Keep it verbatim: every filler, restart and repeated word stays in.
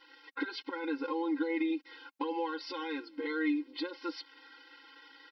Chris Pratt as Owen Grady. Omar Sy as Barry. Justice